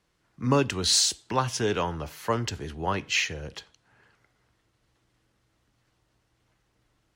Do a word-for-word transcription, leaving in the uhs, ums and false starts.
Mud was splattered on the front of his white shirt.